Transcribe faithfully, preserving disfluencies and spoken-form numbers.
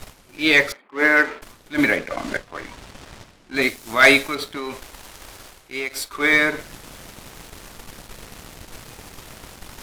ax squared, let me write down that for you, like y equals to ax squared